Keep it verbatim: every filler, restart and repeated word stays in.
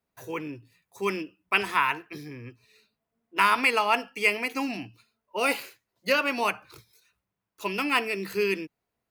คุณ คุณปัญหา อื้อฮือ น้ำไม่ร้อน เตียงไม่นุ่ม โอ๊ย เยอะไปหมด ผมต้องการเงินคืน